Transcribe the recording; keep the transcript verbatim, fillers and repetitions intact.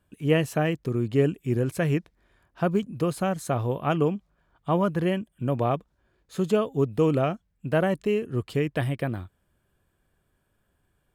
ᱮᱭᱟᱭᱥᱟᱭ ᱛᱩᱨᱩᱭᱜᱮᱞ ᱤᱨᱟᱹᱞ ᱥᱟᱹᱦᱤᱛ ᱦᱟᱹᱵᱤᱡ ᱫᱚᱥᱟᱨ ᱥᱟᱦᱚ ᱟᱞᱚᱢ ᱟᱣᱟᱫᱷ ᱨᱮᱱ ᱱᱚᱵᱟᱵ ᱥᱩᱡᱟ ᱩᱫᱼᱫᱳᱣᱞᱟ ᱫᱟᱨᱟᱭᱛᱮ ᱨᱩᱠᱷᱤᱭᱟᱹᱭ ᱛᱟᱦᱮᱸ ᱠᱟᱱᱟ ᱾